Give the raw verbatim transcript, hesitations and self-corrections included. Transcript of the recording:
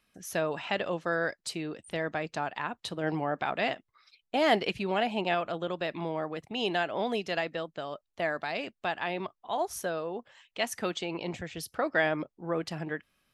So head over to Therabyte dot app to learn more about it. And if you want to hang out a little bit more with me, not only did I build the Therabyte, but I'm also guest coaching in Trisha's program, Road to one hundred